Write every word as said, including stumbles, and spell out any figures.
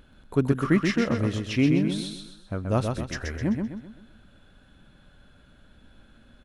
Could the creature of his genius have thus betrayed him?